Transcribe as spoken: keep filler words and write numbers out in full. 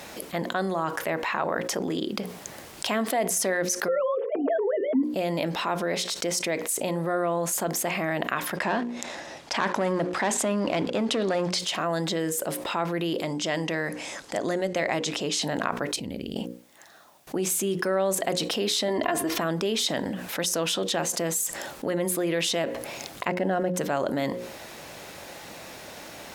and unlock their power to lead. CAMFED serves girls in impoverished districts in rural sub-Saharan Africa, tackling the pressing and interlinked challenges of poverty and gender that limit their education and opportunity. We see girls' education as the foundation for social justice, women's leadership, economic development,